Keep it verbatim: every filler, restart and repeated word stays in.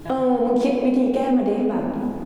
เออมึงคิดวิธีแก้มาดิแบบ